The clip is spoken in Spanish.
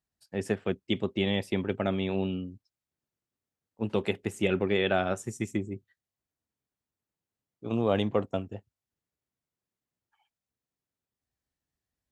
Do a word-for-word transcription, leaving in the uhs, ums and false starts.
Ese fue tipo, tiene siempre para mí un, un toque especial porque era, sí, sí, sí, sí, un lugar importante.